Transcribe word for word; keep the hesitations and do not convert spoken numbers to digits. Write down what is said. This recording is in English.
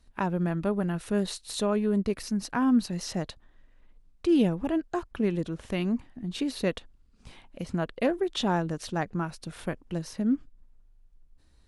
I remember when I first saw you in Dixon's arms, I said, "Dear, what an ugly little thing." And she said, "It's not every child that's like Master Fred, bless him."